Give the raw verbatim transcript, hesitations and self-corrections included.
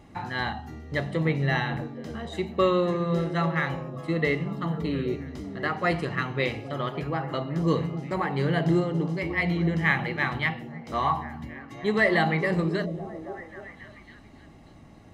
là nhập cho mình là shipper giao hàng chưa đến, xong thì đã quay chở hàng về, sau đó thì các bạn bấm gửi. Các bạn nhớ là đưa đúng cái i đê đơn hàng đấy vào nhé. Đó, như vậy là mình đã hướng dẫn